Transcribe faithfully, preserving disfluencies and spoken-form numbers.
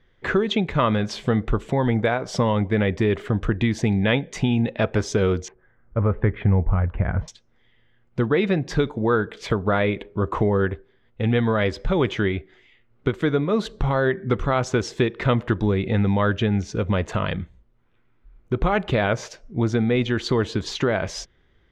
encouraging comments from performing that song than I did from producing nineteen episodes of a fictional podcast. The Raven took work to write, record, and memorize poetry, but for the most part, the process fit comfortably in the margins of my time. The podcast was a major source of stress.